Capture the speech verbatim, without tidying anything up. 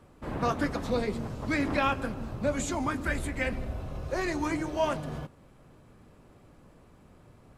I'll take a plane. We've got them. Never show my face again. Anywhere you want.